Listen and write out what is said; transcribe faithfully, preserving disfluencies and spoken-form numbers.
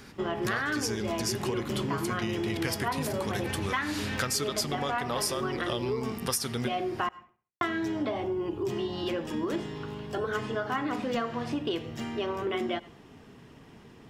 Ja, diese, diese Korrektur für die, die Perspektivenkorrektur. Kannst du dazu nochmal genau sagen, ähm, was du damit... Dan ubi rebus menghasilkan hasil yang positif yang menandakan